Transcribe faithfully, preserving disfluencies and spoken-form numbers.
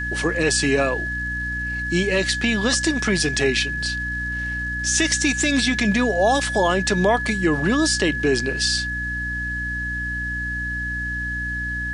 for S E O. E X P listing presentations. sixty things you can do offline to market your real estate business.